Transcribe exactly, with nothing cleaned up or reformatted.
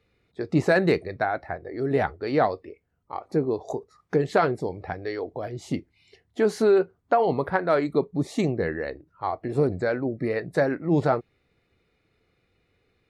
就第三点跟大家谈的有两个要点啊，这个跟上一次我们谈的有关系，就是当我们看到一个不幸的人啊，比如说你在路边在路上